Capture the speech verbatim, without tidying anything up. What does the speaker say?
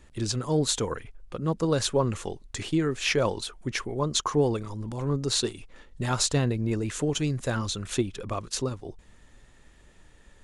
It is an old story, but not the less wonderful, to hear of shells which were once crawling on the bottom of the sea, now standing nearly fourteen thousand feet above its level.